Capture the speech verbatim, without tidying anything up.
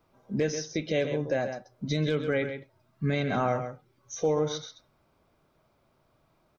despicable that gingerbread men are forced